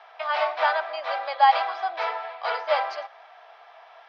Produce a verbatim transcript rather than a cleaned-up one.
हर इंसान अपनी जिम्मेदारी को समझे और उसे अच्छे